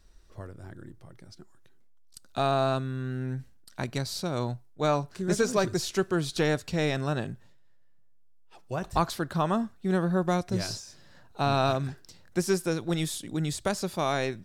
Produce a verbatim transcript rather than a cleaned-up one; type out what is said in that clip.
part of the Haggerty Podcast Network. Um, I guess so. Well, this is like the strippers J F K and Lenin. What? Oxford comma? You've never heard about this? Yes. Um, this is the when you when you specify